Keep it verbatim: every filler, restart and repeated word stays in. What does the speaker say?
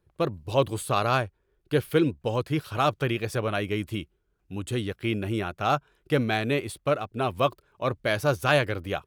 پر بہت غصہ آ رہا ہے کہ فلم بہت ہی خراب طریقے سے بنائی گئی تھی۔ مجھے یقین نہیں آتا کہ میں نے اس پر اپنا وقت اور پیسہ ضائع کر دیا۔